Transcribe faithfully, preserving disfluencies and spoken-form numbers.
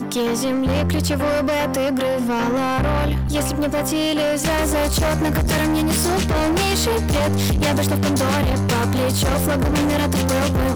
Земли ключевую бы отыгрывала роль. Если б не платили за зачет, на который мне несут полнейший бред, я бы шла в Пандоре по плечо, флагом мира ты был бы